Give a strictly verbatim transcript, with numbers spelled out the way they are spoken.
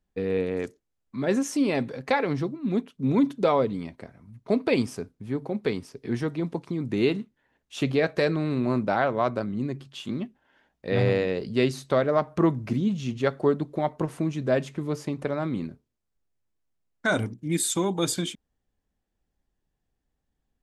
Mas assim, é, cara, é um jogo muito, muito daorinha, cara. Compensa, viu? Compensa. Eu joguei um pouquinho dele, cheguei até num andar lá da mina que tinha, Aham. é, e a história ela progride de acordo com a profundidade que você entra na mina. Cara, me soa bastante